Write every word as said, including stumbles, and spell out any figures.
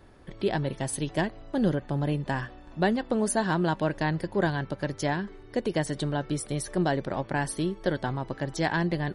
di Amerika Serikat, menurut pemerintah. Banyak pengusaha melaporkan kekurangan pekerja ketika sejumlah bisnis kembali beroperasi, terutama pekerjaan dengan